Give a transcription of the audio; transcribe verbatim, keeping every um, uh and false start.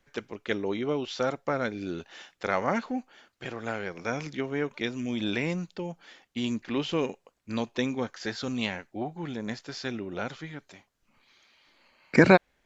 porque lo iba a usar para el trabajo, pero la verdad yo veo que es muy lento, e incluso no tengo acceso ni a Google en este celular, fíjate. Qué raro.